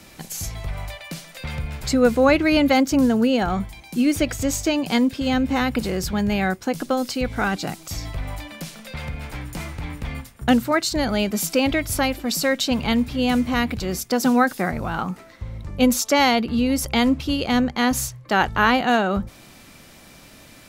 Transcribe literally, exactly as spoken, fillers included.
To avoid reinventing the wheel, use existing N P M packages when they are applicable to your project. Unfortunately, the standard site for searching N P M packages doesn't work very well. Instead, use N P M S dot I O